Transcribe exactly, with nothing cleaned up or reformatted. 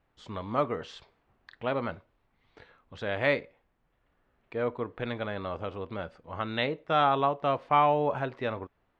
svona muggers, glæpamenn og segja hei, gefa okkur pinningana þína og það svo út með og hann neita að láta fá held ég hann okkur